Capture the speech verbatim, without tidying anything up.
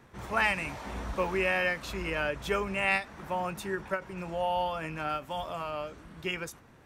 planning, but we had actually uh, Joe Nat volunteered prepping the wall and uh, uh, gave us